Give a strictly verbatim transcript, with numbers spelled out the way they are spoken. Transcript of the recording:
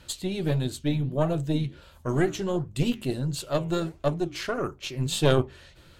Stephen as being one of the original deacons of the of the church. And so